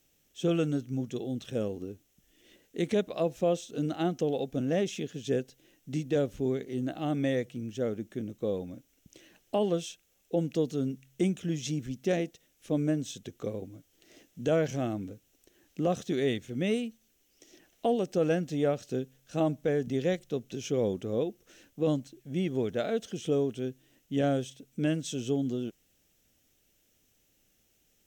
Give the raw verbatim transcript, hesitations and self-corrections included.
zullen het moeten ontgelden. Ik heb alvast een aantal op een lijstje gezet die daarvoor in aanmerking zouden kunnen komen. Alles om tot een inclusiviteit van mensen te komen. Daar gaan we. Lacht u even mee? Alle talentenjachten gaan per direct op de schroothoop, want wie worden uitgesloten? Juist mensen zonder